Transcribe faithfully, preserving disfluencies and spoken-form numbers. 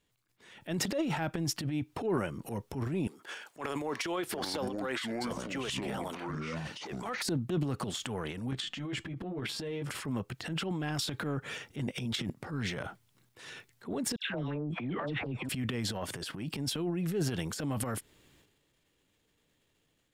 And today happens to be Purim, or Purim, one of the more joyful celebrations on the Jewish calendar. It marks a biblical story in which Jewish people were saved from a potential massacre in ancient Persia. Coincidentally, we are taking a few days off this week, and so revisiting some of our